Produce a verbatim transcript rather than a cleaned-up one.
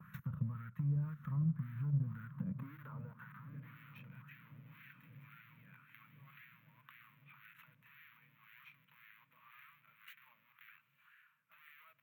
استخباراتية ترامب يجدد التأكيد على